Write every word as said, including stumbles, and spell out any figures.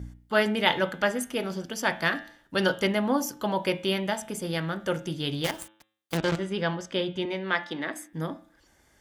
Pues mira, lo que pasa es que nosotros acá, bueno, tenemos como que tiendas que se llaman tortillerías. Entonces digamos que ahí tienen máquinas, ¿no?